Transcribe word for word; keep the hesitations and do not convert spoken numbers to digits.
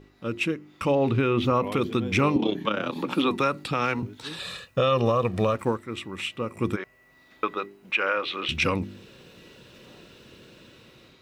A chick called his outfit the Jungle Band because at that time uh, a lot of black orchestras were stuck with the idea that jazz is jungle.